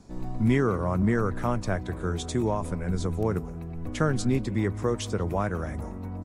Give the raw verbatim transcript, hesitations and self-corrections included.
Mirror-on-mirror contact occurs too often and is avoidable. Turns need to be approached at a wider angle.